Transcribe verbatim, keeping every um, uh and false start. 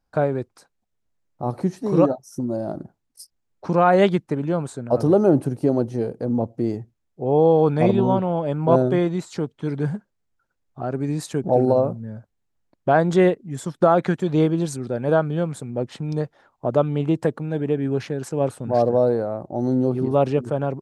Kaybetti. Hak üç de Kura iyiydi aslında yani. Kura'ya gitti biliyor musun abi? Hatırlamıyorum Türkiye maçı Mbappe'yi. Oo neydi lan Arda'nın. o? He, Mbappe'ye diz çöktürdü. Harbi diz çöktürdü valla. adam ya. Bence Yusuf daha kötü diyebiliriz burada. Neden biliyor musun? Bak şimdi adam milli takımda bile bir başarısı var Var sonuçta. var ya. Onun yok Yıllarca hiçbir. Fener